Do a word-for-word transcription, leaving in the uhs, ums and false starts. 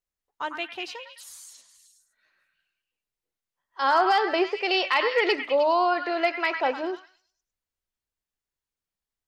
on vacations? Uh, well, basically, I didn't really go to like my cousins'